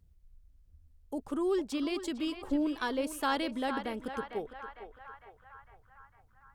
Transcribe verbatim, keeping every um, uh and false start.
उखरूल जि'ले च बी खून आह्‌ले सारे ब्लड बैंक तुप्पो